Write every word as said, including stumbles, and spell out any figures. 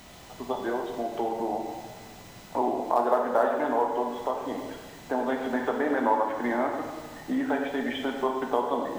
graças a Deus, com todo a gravidade menor de todos os pacientes. Temos uma incidência bem menor nas crianças e isso a gente tem visto nesse hospital também.